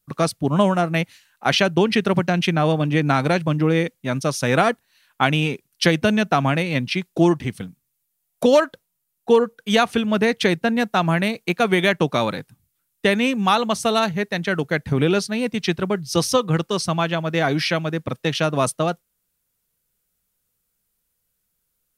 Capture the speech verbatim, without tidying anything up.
Podcast पूर्ण होणार नाही. अशा दोन चित्रपटांची नावं म्हणजे नागराज मंजुळे यांचा सैराट आणि चैतन्य ताम्हाणे यांची कोर्ट ही फिल्म. कोर्ट कोर्ट या फिल्ममध्ये चैतन्य ताम्हाणे एका वेगळ्या टोकावर आहेत. त्यांनी माल मसाला हे त्यांच्या डोक्यात ठेवलेलंच नाहीये. ती चित्रपट जसं घडतं समाजामध्ये, आयुष्यामध्ये, प्रत्यक्षात, वास्तवात